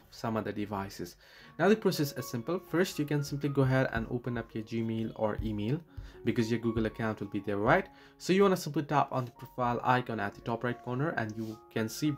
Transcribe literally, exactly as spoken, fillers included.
some other devices. Now the process is simple. First, you can simply go ahead and open up your Gmail or email, because your Google account will be there, right? So you want to simply tap on the profile icon at the top right corner, and you can see